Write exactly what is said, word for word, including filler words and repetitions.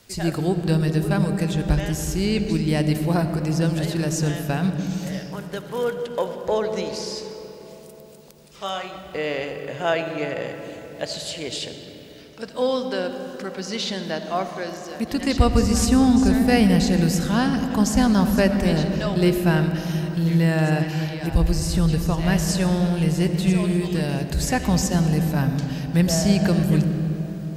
C'est des groupes d'hommes et de femmes auxquels je participe, où il y a des fois que des hommes, je suis la seule femme. On the board of all these high, uh, high uh, association. But all the proposition that offers. Et toutes les propositions que fait Inacha Lusra concernent en fait euh, les femmes. Le, les propositions de formation, les études, euh, tout ça concerne les femmes. Même si, comme vous le